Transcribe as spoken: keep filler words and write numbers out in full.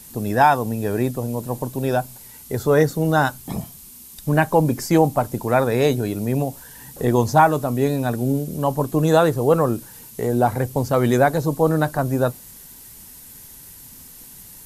oportunidad, Domínguez Britos en otra oportunidad. Eso es una, una convicción particular de ellos, y el mismo eh, Gonzalo también en alguna oportunidad dice, bueno, el, eh, la responsabilidad que supone una candidatura